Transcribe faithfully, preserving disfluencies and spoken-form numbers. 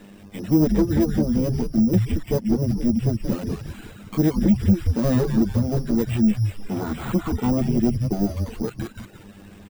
and who was evidently aware that the mischief that woman did his daughter could at least inspire her downward directions in our super-elevated Bowles work.